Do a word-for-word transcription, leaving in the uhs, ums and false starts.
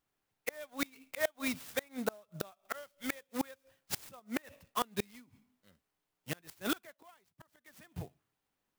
Every, everything the, the earth met with, submit unto you. Mm. You understand? Look at Christ. Perfect example.